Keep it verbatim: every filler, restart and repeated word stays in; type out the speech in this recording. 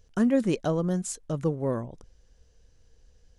Under the Elements of the World.